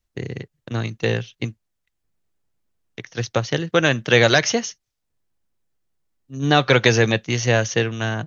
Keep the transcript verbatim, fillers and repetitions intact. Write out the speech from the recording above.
eh, no, inter, in- extraespaciales, bueno, entre galaxias. No creo que se metiese a hacer una